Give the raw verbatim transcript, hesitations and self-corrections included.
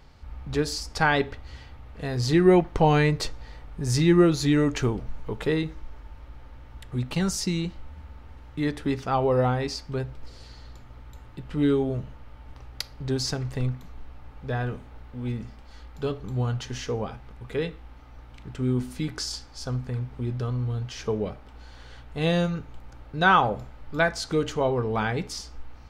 just type uh, zero point zero zero two. Okay, we can see it with our eyes, but it will do something that we don't want to show up. Okay, it will fix something we don't want to show up. And now let's go to our lights